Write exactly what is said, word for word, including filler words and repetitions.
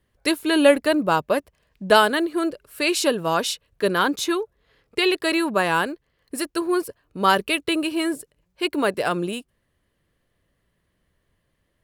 تِفلہٕ لڑکَن باپتھ دانن ہُنٛد فیشل واش کٕنان چھِو، تیٚلہِ کٔرِو بیان زِ تُہنٛز مارکیٹنگہِ ہٕنٛز حکمت عملی۔